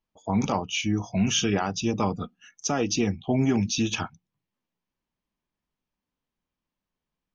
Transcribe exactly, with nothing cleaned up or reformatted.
黄岛区红石崖街道的在建通用机场。